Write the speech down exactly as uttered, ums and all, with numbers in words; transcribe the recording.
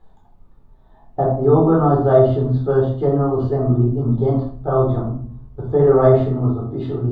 At the organisation's first General Assembly in Ghent, Belgium, the Federation was officially